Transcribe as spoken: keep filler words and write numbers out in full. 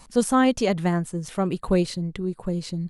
Society advances from equation to equation.